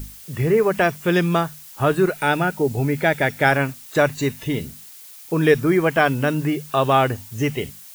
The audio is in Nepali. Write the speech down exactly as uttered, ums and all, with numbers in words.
धेरैवटा फिल्ममा हजुरआमाको भूमिकाका कारण चर्चित थिइन्। उनले दुईवटा नन्दी अवार्ड जितिन्।